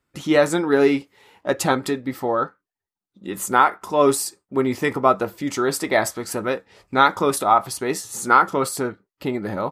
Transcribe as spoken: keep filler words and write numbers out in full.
he hasn't really attempted before. It's not close when you think about the futuristic aspects of it. Not close to Office Space. It's not close to King of the Hill.